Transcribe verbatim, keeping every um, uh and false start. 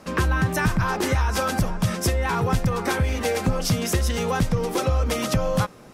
Alanta Abia Zonto. Say I want to carry the go. She say she want to follow me, Joe.